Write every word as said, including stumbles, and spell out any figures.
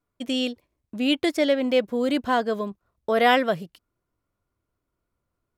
രീതിയിൽ വീട്ടുചെലവിന്റെ ഭൂരിഭാഗവും ഒരാൾ വഹിക്കും.